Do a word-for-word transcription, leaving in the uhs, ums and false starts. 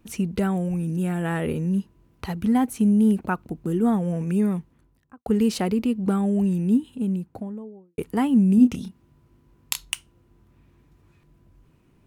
láti dá ohun ìní ara rẹ̀ ní tàbí láti ní ìpapọ̀ pẹ̀lú àwọn mìíràn. A kò lè ṣàdédé gba ohun ìní ẹnìkan lọ́wọ́ rẹ̀ láì nídìí.